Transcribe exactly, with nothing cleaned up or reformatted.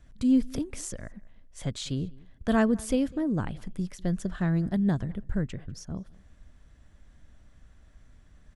"Do you think, sir," said she, "that I would save my life at the expense of hiring another to perjure himself?"